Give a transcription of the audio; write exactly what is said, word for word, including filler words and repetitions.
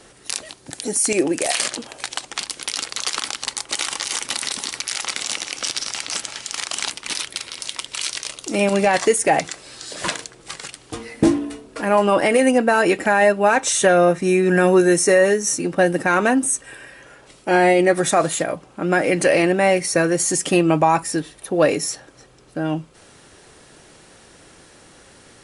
Let's see what we get. And we got this guy. I don't know anything about Yokai Watch, so if you know who this is, you can put in the comments. I never saw the show. I'm not into anime, so this just came in a box of toys. So